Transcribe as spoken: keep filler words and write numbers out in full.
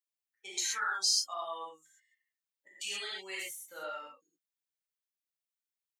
in terms of dealing with the